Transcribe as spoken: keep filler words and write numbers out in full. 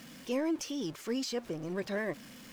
Guaranteed free shipping and returns.